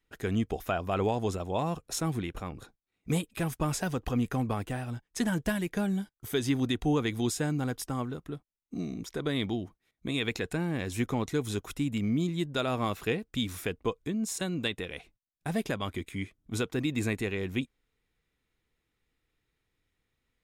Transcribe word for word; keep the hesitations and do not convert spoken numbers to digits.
reconnu pour faire valoir vos avoirs sans vous les prendre. Mais quand vous pensez à votre premier compte bancaire, tu sais, dans le temps à l'école, là, vous faisiez vos dépôts avec vos scènes dans la petite enveloppe. Là. Hum, c'était bien beau. Mais avec le temps, ce vieux compte-là vous a coûté des milliers de dollars en frais, puis vous ne faites pas une scène d'intérêt. Avec la Banque Q, vous obtenez des intérêts élevés